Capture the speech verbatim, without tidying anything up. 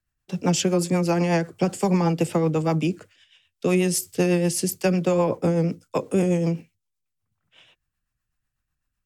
nasze rozwiązania jak platforma antyfraudowa B I K. To jest system do